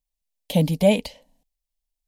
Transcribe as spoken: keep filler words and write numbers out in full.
kandidat